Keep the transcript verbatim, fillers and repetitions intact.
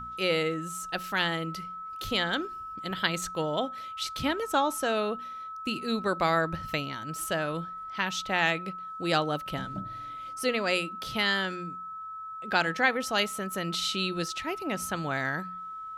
is a friend, Kim, in high school. She, Kim is also the Uber Barb fan. So hashtag we all love Kim. So anyway, Kim got her driver's license and she was driving us somewhere.